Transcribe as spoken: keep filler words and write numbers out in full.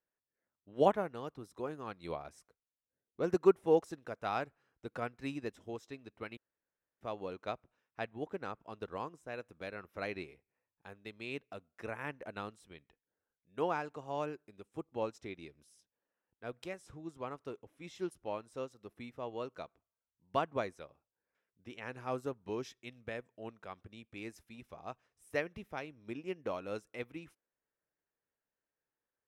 What on earth was going on, you ask? Well, the good folks in Qatar, the country that's hosting the twenty FIFA World Cup, had woken up on the wrong side of the bed on Friday and they made a grand announcement: no alcohol in the football stadiums. Now, guess who's one of the official sponsors of the FIFA World Cup? Budweiser. The Anheuser-Busch InBev owned company pays FIFA seventy-five million dollars every